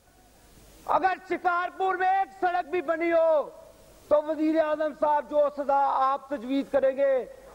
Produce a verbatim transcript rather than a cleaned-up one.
अगर शिकारपुर में एक सड़क भी बनी हो तो वजीर आजम साहब जो सजा आप तजवीज करेंगे